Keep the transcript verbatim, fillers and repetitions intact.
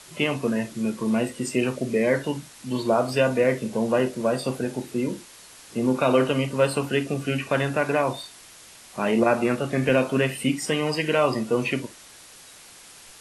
tempo, né? Por mais que seja coberto, dos lados é aberto, então vai, tu vai sofrer com frio. E no calor também tu vai sofrer com frio de quarenta graus. Aí lá dentro a temperatura é fixa em onze graus, então tipo,